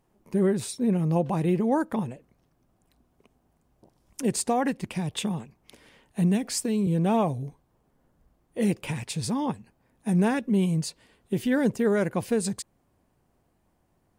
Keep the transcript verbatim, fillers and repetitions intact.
there was, you know, nobody to work on it. It started to catch on. And next thing you know, it catches on. And that means if you're in theoretical physics,